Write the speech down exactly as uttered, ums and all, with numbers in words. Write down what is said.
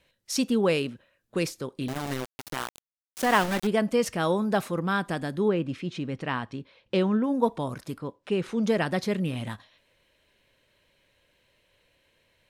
Citywave, questo il nome ufficiale, sarà una gigantesca onda formata da due edifici vetrati e un lungo portico che fungerà da cerniera.